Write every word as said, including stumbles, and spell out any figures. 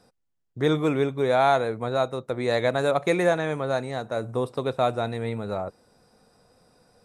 बिल्कुल बिल्कुल यार, मजा तो तभी आएगा ना, जब अकेले जाने में मजा नहीं आता, दोस्तों के साथ जाने में ही मजा आता।